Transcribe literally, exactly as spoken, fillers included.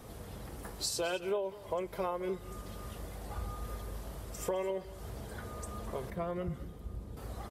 Sagittal, uncommon. Frontal, uncommon.